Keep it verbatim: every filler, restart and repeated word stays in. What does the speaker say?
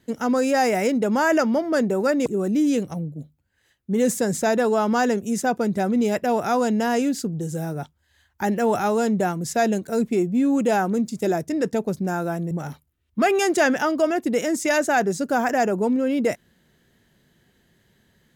amarya yayin da Malam Mamman Daura ne waliyin ango. Ministan sadarwa Malam Isa Fantamine ya ɗaura auren na Yusuf da Zara. An ɗaura auren da misalin ƙarfe biyu da minti talatin da takwas na ranar Juma'a. Manyan jami'an gwamnati da 'yan siyasa da suka haɗa da gwamnoni da